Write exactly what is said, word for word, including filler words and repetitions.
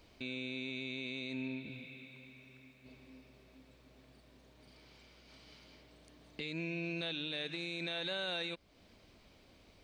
إن الذين لا